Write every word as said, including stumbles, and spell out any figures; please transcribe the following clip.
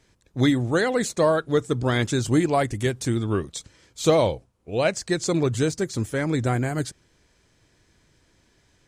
We rarely start with the branches. We like to get to the roots. So let's get some logistics and family dynamics.